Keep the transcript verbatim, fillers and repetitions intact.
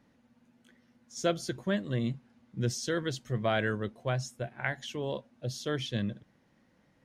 Subsequently, the service provider requests the actual assertion